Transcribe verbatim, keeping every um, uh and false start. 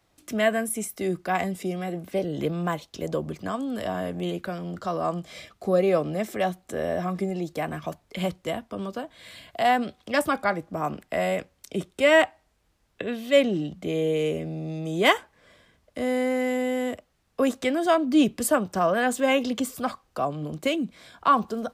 Med den siste uka en fyr med et veldig merkelig dobbeltnavn. Vi kan kalle han Kåre-Jonny, fordi at han kunne like gjerne hette, på en måte. Jeg snakket litt med han. Ikke veldig mye. Og ikke noen sånn dype samtaler. Altså, vi har egentlig ikke snakket om noen ting. Annet enn